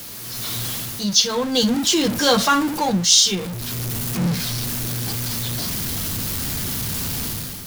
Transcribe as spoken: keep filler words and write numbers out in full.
以求凝聚各方共识。